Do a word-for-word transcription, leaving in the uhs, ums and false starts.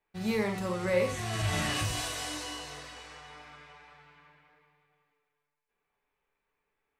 Year until the race.